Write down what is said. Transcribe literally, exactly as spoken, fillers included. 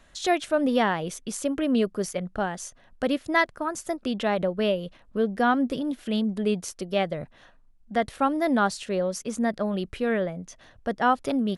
Discharge from the eyes is simply mucus and pus, but if not constantly dried away, will gum the inflamed lids together. That from the nostrils is not only purulent, but often